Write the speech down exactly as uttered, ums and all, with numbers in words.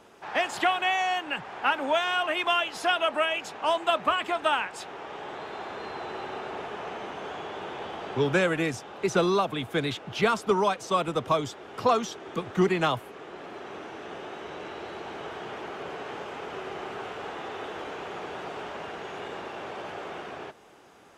It's gone in, and well, he might celebrate on the back of that. Well, there it is. It's a lovely finish, just the right side of the post. Close, but good enough.